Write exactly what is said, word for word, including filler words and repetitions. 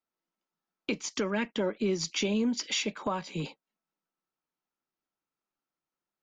Its director is James Shikwati.